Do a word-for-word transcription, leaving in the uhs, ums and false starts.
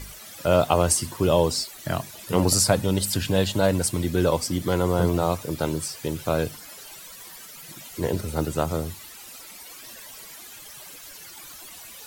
Äh, aber es sieht cool aus. Ja. Man muss es halt nur nicht zu schnell schneiden, dass man die Bilder auch sieht, meiner Meinung nach. Und dann ist es auf jeden Fall eine interessante Sache.